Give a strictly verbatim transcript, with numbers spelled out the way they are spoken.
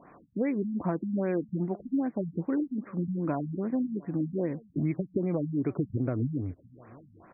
왜 이런 과정을 반복하면서 혼란이 주는가 이런 생각이 드는데 이 걱정이 만약 이렇게 된다면